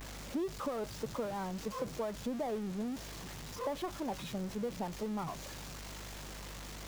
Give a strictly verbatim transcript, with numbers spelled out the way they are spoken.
He quotes the Quran to support Judaism's special connection to the Temple Mount.